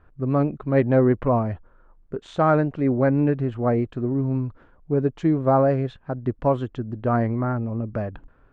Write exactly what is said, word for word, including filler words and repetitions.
The monk made no reply, but silently wended his way to the room where the two valets had deposited the dying man on a bed.